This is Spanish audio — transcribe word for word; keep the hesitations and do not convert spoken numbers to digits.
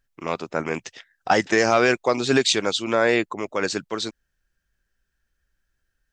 No, totalmente. Ahí te deja ver cuando seleccionas una E, como cuál es el porcentaje